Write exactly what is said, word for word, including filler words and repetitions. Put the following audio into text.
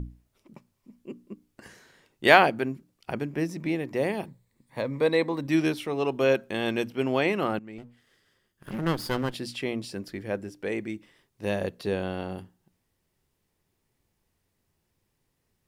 Yeah, I've been I've been busy being a dad. Haven't been able to do this for a little bit, and it's been weighing on me. I don't know, so much has changed since we've had this baby that uh,